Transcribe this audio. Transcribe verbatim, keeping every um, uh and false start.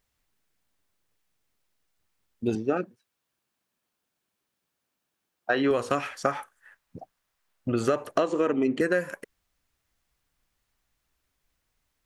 بالظبط. ايوه صح صح. بالظبط، اصغر من كده.